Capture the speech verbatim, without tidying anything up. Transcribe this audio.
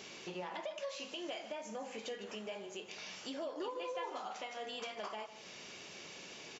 Yeah, I think because she think that there's no future between them, is it? 以后 if next time got a family, then the guy